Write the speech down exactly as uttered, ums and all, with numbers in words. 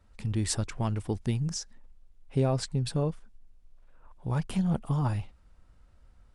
can do such wonderful things, he asked himself. Why cannot I?